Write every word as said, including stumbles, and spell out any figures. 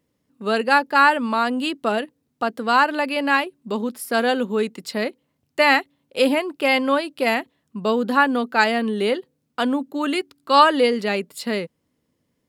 वर्गाकार माङ्गी पर पतवार लगेनाय बहुत सरल होइत छै तेँ एहन कैनोय केँ बहुधा नौकायन लेल अनुकूलित कऽ लेल जाइत छै।